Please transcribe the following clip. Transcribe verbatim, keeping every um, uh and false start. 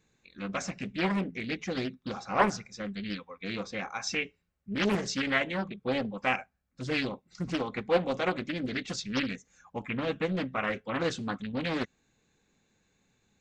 Lo que pasa es que pierden el hecho de los avances que se han tenido, porque digo, o sea, hace menos de cien años que pueden votar. Entonces digo, digo, que pueden votar o que tienen derechos civiles, o que no dependen para disponer de su matrimonio de